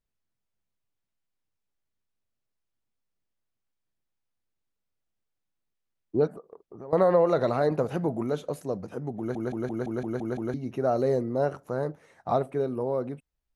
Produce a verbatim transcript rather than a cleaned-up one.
يس. طب انا انا اقول لك على حاجه، انت بتحب الجلاش اصلا، بتحب الجلاش، جلاش جلاش جلاش جلاش جلاش جلاش يجي كده عليا دماغ، فاهم؟ عارف كده اللي هو اجيب